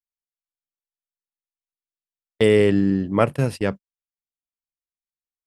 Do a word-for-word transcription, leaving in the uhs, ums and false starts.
El martes hacía